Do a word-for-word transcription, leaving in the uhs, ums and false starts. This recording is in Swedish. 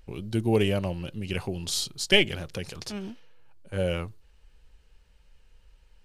Du går igenom migrationsstegen helt enkelt. Mm. Eh,